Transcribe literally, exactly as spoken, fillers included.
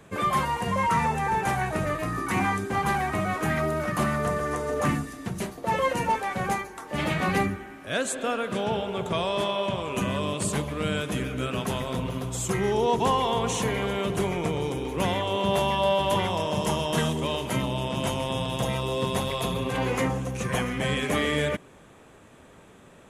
استرگون کالا سبر دل برمان سو باش دورا